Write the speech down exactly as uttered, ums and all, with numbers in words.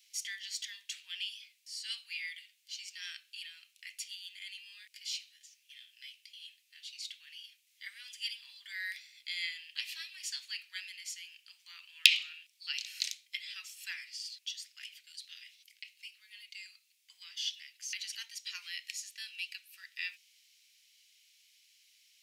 Sturgis turned twenty. So weird. She's not, you know, a teen anymore, because she was, you know, nineteen. Now she's twenty. Everyone's getting older, and I find myself, like, reminiscing a lot more on life and how fast just life goes by. I think we're gonna do blush next. I just got this palette. This is the Makeup Forever.